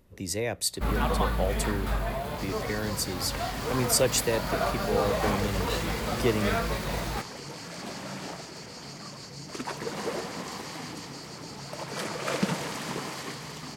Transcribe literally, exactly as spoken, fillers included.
these apps to be able to alter the appearances. I mean, such that the people are going in and getting